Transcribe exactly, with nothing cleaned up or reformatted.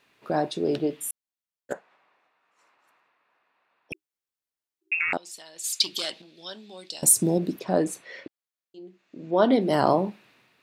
graduated allows us to get one more decimal because one milliliters